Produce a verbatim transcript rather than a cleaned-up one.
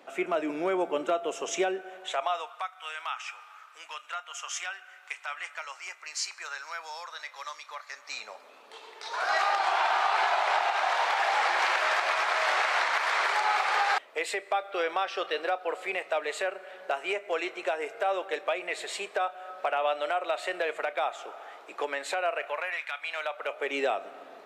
La firma de un nuevo contrato social llamado Pacto de Mayo, un contrato social que establezca los diez principios del nuevo orden económico argentino. Ese Pacto de Mayo tendrá por fin establecer las diez políticas de Estado que el país necesita para abandonar la senda del fracaso y comenzar a recorrer el camino de la prosperidad.